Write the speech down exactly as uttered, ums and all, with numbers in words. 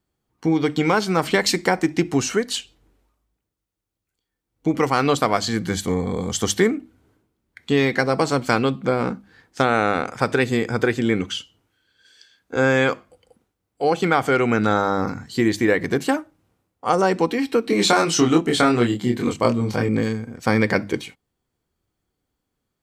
που δοκιμάζει να φτιάξει κάτι τύπου Switch, που προφανώς θα βασίζεται στο, στο Steam και κατά πάσα πιθανότητα θα, θα, τρέχει, θα τρέχει Linux. Ε, όχι με αφαιρούμενα χειριστήρια και τέτοια, αλλά υποτίθεται ότι σαν σουλούπι, σαν λογική τέλος πάντων θα είναι, θα είναι κάτι τέτοιο.